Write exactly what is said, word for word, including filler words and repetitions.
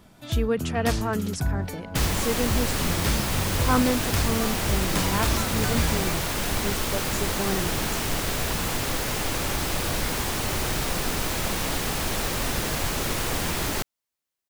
She would tread upon his carpet, sit in his chair, comment upon and perhaps even handle his books of ornaments.